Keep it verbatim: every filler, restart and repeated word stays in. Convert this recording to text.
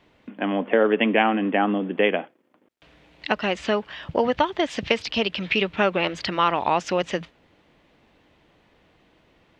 and we'll tear everything down and download the data. Okay, so, well, with all the sophisticated computer programs to model all sorts of